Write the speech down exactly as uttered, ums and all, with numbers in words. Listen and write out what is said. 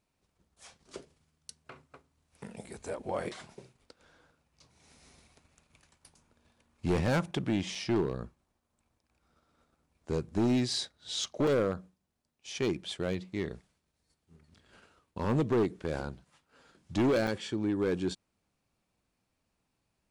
Let me get that white. You have to be sure that these square shapes right here on the brake pad do actually register